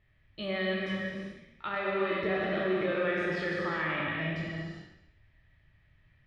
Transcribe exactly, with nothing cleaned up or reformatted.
And I would definitely go to my sister's Klein and